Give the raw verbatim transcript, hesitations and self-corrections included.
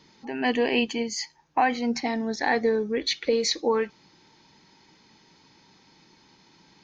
In the Middle Ages, Argentan was either a rich place or